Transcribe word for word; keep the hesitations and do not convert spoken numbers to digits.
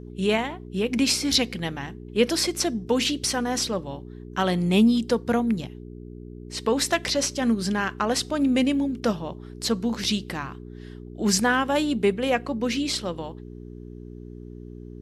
je, je, když si řekneme, je to sice boží psané slovo, ale není to pro mě. Spousta křesťanů zná alespoň minimum toho, co Bůh říká. Uznávají Bibli jako boží slovo,